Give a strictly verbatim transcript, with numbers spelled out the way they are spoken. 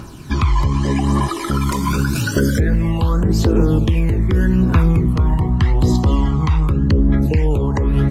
em muốn giờ bình yên anh